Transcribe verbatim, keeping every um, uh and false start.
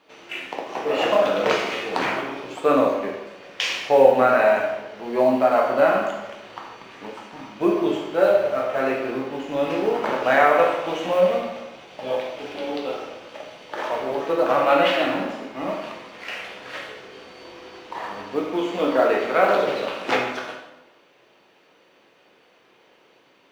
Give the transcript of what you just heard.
Ustanokga. Xo'p, mana bu yon tarafidan bu ustda kollektor выпускной bu, bayog'ida выпускной-mi? Yo'q, o'rtada. O'rtada hamma ekanmi? Ha? Выпускной kollektor.